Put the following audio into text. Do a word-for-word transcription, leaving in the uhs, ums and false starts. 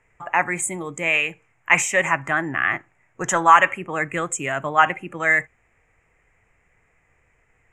every single day, I should have done that, which a lot of people are guilty of. A lot of people are